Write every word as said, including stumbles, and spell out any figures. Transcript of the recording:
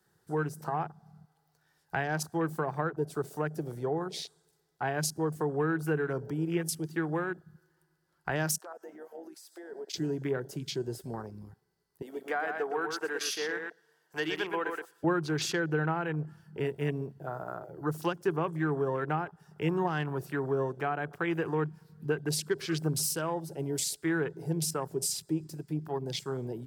word is taught. I ask, Lord, for a heart that's reflective of yours. I ask, Lord, for words that are in obedience with your word. I ask, God, that your Holy Spirit would truly be our teacher this morning, Lord. That you would guide the words that are shared. And that even, Lord, if words are shared that are not in, in, in uh, reflective of your will or not in line with your will, God, I pray that, Lord, that the scriptures themselves and your Spirit himself would speak to the people in this room, that